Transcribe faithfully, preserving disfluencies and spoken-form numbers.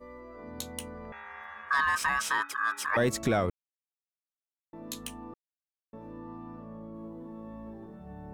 White cloud.